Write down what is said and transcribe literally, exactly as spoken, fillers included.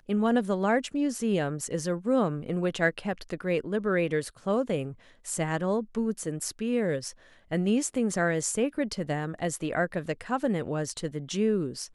In one of the large museums is a room in which are kept the great liberators' clothing, saddle, boots, and spears, and these things are as sacred to them as the Ark of the Covenant was to the Jews.